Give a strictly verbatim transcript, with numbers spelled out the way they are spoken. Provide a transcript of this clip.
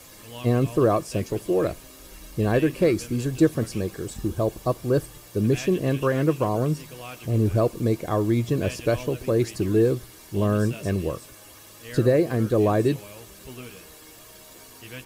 and throughout Central Florida. In either case, these are difference makers who help uplift the mission and brand of Rollins and who help make our region a special place to live, learn, and work. Today, I'm delighted